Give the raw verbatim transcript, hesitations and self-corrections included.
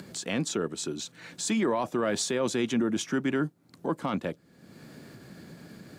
and services, see your authorized sales agent or distributor, or contact